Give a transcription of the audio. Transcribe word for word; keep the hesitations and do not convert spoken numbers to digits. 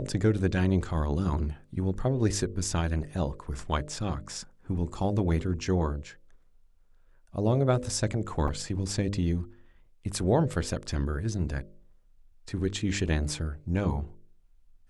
To go to the dining car alone, you will probably sit beside an elk with white socks, who will call the waiter George. Along about the second course, he will say to you, "It's warm for September, isn't it?" To which you should answer, "No."